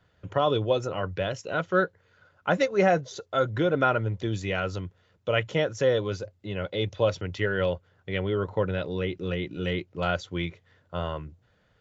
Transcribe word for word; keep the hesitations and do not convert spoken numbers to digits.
It probably wasn't our best effort. I think we had a good amount of enthusiasm, but I can't say it was, you know, A plus material. Again, we were recording that late, late, late last week. Um,